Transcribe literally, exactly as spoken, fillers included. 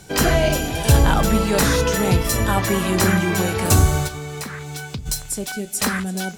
I'll be your strength. I'll be here when you wake up. Take your time and I'll